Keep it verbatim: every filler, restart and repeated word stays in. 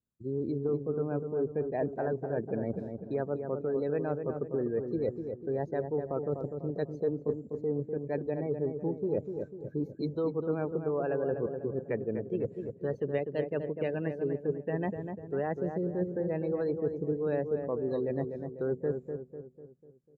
जी, इस दो फ़ोटो में आपको इफ़ेक्ट अल अलग से ऐड करना है। यहाँ पर फ़ोटो इलेवन और फ़ोटो ट्वेल्व है, ठीक है? तो यहाँ से आपको फ़ोटो थर्टीन तक सेम सेम इफ़ेक्ट ऐड करना है, इफ़ेक्ट टू, ठीक है? फिर इस दो फ़ोटो में आपको दो अलग-अलग इफ़ेक्ट ऐड करना है, ठीक है? तो ऐसे बैक करके आपको क्या करना है, सेव इफ़ेक्ट पे आना है। तो यहाँ से सेव इफ़ेक्ट पे जाने के बाद इफ़ेक्ट थ्री को ऐसे कॉपी कर लेना है। तो इफ़ेक्ट